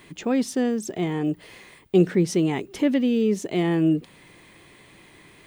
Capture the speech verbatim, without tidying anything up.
choices and increasing activities and